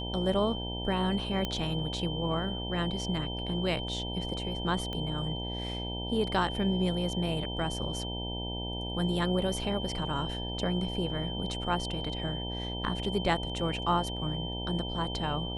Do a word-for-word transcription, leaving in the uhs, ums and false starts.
a little brown hair chain which he wore round his neck, and which, if the truth must be known, he had got from Amelia's maid at Brussels. When the young widow's hair was cut off, during the fever which prostrated her after the death of George Osborne on the plateau